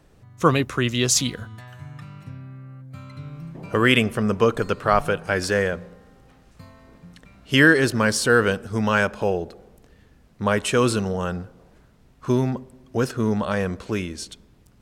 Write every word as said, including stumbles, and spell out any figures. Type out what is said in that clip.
from a previous year. A reading from the book of the prophet Isaiah. Here is my servant whom I uphold, my chosen one, whom with whom I am pleased.